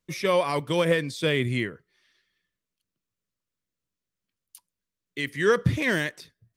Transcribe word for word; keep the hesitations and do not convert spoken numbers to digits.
show, I'll go ahead and say it here. If you're a parent